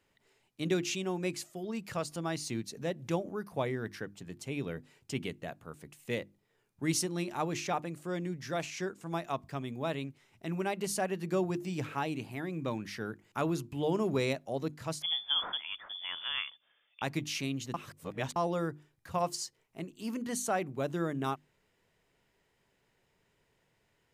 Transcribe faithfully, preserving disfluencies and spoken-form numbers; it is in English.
Indochino makes fully customized suits that don't require a trip to the tailor to get that perfect fit. Recently, I was shopping for a new dress shirt for my upcoming wedding, and when I decided to go with the Hyde herringbone shirt, I was blown away at all the custom. I could change the collar, cuffs, and even decide whether or not